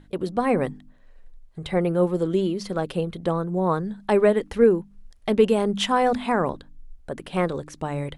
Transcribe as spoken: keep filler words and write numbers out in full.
It was Byron, and turning over the leaves till I came to Don Juan, I read it through, and began Childe Harold, but the candle expired.